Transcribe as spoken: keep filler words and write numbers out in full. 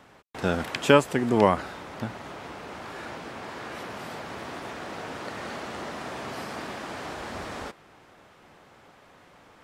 Так, участок два.